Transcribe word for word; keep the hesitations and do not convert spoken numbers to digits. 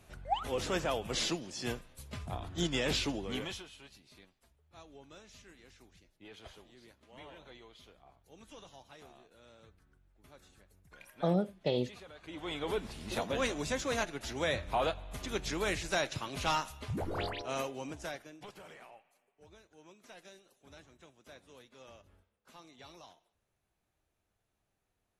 我说一下，我们十五星啊，一年十五个月。你们是十几星啊？我们是也十五星，也是十五星，没有任何优势啊。我们做得好，还有呃股票期权。对。接下来可以问一个问题，想问？我我先说一下这个职位。好的，这个职位是在长沙，呃，我们在跟不得了，我跟我们在跟湖南省政府在做一个康养老。